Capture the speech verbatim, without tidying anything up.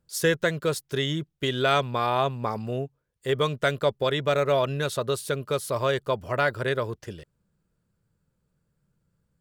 ସେ ତାଙ୍କ ସ୍ତ୍ରୀ, ପିଲା, ମାଆ, ମାମୁଁ ଏବଂ ତାଙ୍କ ପରିବାରର ଅନ୍ୟ ସଦସ୍ୟଙ୍କ ସହ ଏକ ଭଡ଼ା ଘରେ ରହୁଥିଲେ ।